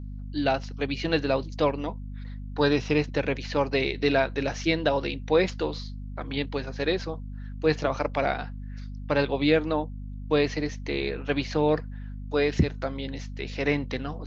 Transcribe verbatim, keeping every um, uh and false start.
las revisiones del auditor, ¿no? Puedes ser este revisor de, de la, de la hacienda o de impuestos, también puedes hacer eso. Puedes trabajar para, para el gobierno, puedes ser este revisor, puedes ser también este gerente, ¿no?